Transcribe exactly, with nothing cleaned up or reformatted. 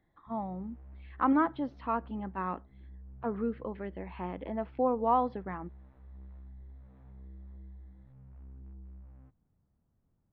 home, I'm not just talking about a roof over their head and the four walls around